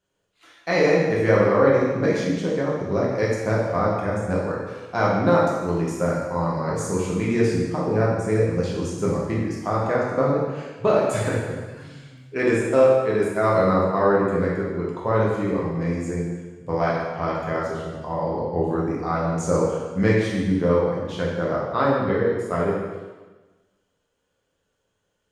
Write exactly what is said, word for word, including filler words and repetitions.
And if you haven't already, make sure you check out the Black Expat Podcast Network. I have not released that on my social media, so you probably haven't seen it unless you listen to my previous podcast about it. But it is up, it is out, and I've already connected with quite a few amazing Black podcasters from all over the island. So make sure you go and check that out. I am very excited